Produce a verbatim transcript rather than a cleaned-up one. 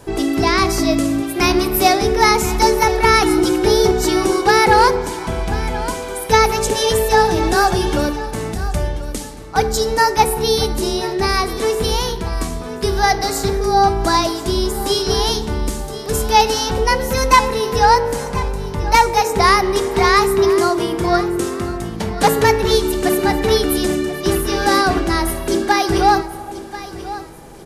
Пляшет с нами целый класс, что за праздник нынче у ворот? Сказочный веселый Новый год. Очень много среди нас друзей, ты в ладоши хлопай веселей. Пусть скорее к нам сюда придет долгожданный праздник Новый год. Посмотрите, посмотрите, весело у нас и поет.